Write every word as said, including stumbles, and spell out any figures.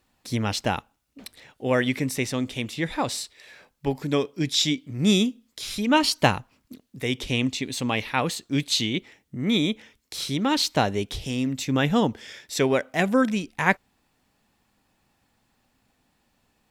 来ました。Or you can say someone came to your house. 僕の家に来ました。They came to, so my house, 家に来ました。They came to my home. So wherever the act